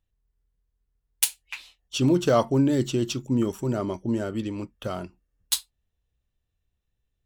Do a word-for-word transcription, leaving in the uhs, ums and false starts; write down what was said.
Kimu kya kuna eky'ekikumi ofuna amakumi abiri mu ttaano.